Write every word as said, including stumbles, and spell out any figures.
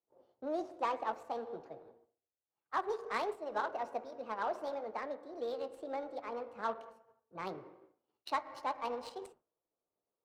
Nicht gleich auf Senden drücken. Auch nicht einzelne Worte aus der Bibel herausnehmen und damit die Lehre zimmern, die einem taugt. Nein. Statt, statt einen Schicks